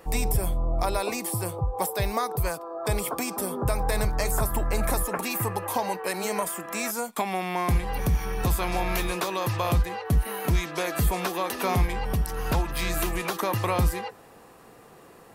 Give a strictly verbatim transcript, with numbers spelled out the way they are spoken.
Dieter, allerliebste, was dein Marktwert? Denn ich biete, dank deinem Ex hast du Inkasso-Briefe bekommen und bei mir machst du diese. Come on, Mami, das ist ein one million dollar Body. Louis Bags von Murakami, O G so wie Luca Brasi.